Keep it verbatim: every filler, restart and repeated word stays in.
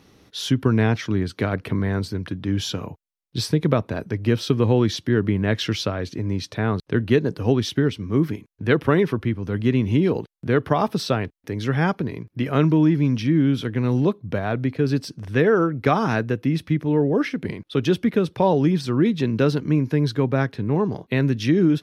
supernaturally as God commands them to do so. Just think about that. The gifts of the Holy Spirit being exercised in these towns. They're getting it. The Holy Spirit's moving. They're praying for people. They're getting healed. They're prophesying. Things are happening. The unbelieving Jews are going to look bad because it's their God that these people are worshiping. So just because Paul leaves the region doesn't mean things go back to normal. And the Jews,